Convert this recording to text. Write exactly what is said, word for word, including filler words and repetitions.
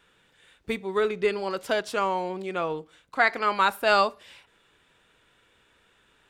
People really didn't want to touch on, you know, cracking on myself.